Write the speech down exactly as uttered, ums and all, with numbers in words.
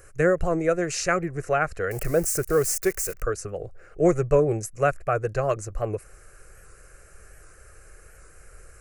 Thereupon the others shouted with laughter and commenced to throw sticks at Percival, or the bones left by the dogs upon the